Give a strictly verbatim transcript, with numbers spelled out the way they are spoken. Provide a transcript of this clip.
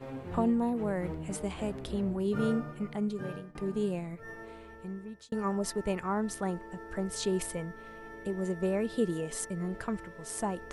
Upon my word, as the head came waving and undulating through the air, and reaching almost within arm's length of Prince Jason, it was a very hideous and uncomfortable sight.